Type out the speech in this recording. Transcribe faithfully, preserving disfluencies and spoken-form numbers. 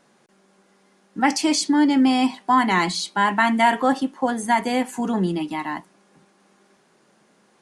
و چشمان مهربانش بر بندرگاهی پل زده فرو مینگرد.